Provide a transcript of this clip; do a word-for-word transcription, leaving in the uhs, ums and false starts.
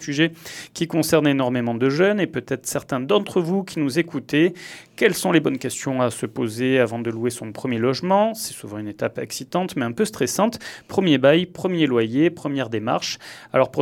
sujet qui concerne énormément de jeunes et peut-être certains d'entre vous qui nous écoutez. Quelles sont les bonnes questions à se poser avant de louer son premier logement ? C'est souvent une étape excitante mais un peu stressante. Premier bail, premier loyer, première démarche. Alors pour